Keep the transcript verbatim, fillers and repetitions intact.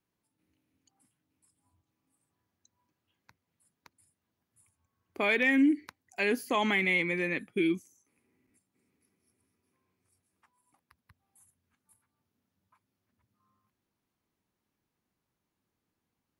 Pardon? I just saw my name and then it poof.